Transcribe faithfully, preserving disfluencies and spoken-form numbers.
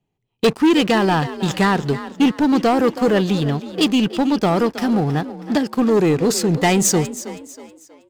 E qui regala il cardo, il pomodoro corallino ed il pomodoro camona dal colore rosso intenso.